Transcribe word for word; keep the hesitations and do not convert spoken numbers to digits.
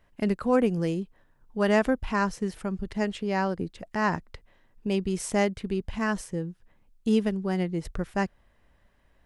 and accordingly, whatever passes from potentiality to act may be said to be passive even when it is perfect.